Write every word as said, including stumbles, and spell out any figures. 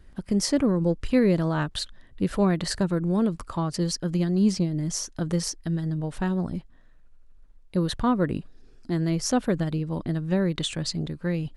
A considerable period elapsed before I discovered one of the causes of the uneasiness of this amenable family. It was poverty, and they suffered that evil in a very distressing degree.